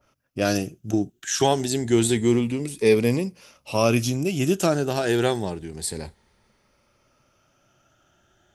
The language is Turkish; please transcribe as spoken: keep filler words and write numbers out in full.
Yani bu şu an bizim gözle görüldüğümüz evrenin haricinde yedi tane daha evren var diyor mesela.